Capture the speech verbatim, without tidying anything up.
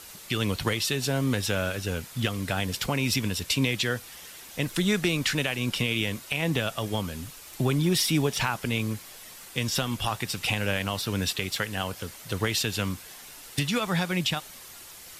dealing with racism as a as a young guy in his twenties, even as a teenager. And for you being Trinidadian Canadian and a, a woman, when you see what's happening in some pockets of Canada and also in the States right now with the, the racism, did you ever have any challenge?